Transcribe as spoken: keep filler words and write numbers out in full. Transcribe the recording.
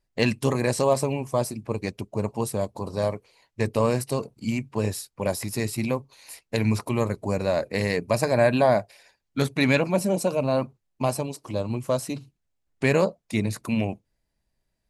El, tu regreso va a ser muy fácil porque tu cuerpo se va a acordar de todo esto y pues, por así decirlo, el músculo recuerda. Eh, vas a ganar la... Los primeros meses vas a ganar masa muscular muy fácil, pero tienes como